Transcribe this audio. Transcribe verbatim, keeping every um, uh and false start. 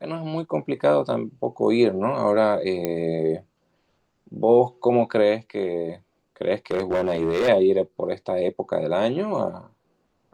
no es muy complicado tampoco ir, ¿no? Ahora, eh, ¿vos cómo crees que, crees que es buena idea ir por esta época del año a,